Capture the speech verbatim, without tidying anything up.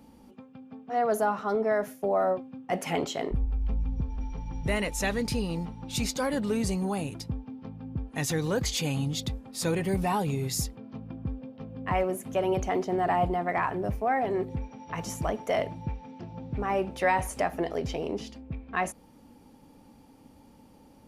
There was a hunger for attention. Then at seventeen, she started losing weight. As her looks changed, so did her values. I was getting attention that I had never gotten before, and I just liked it. My dress definitely changed. I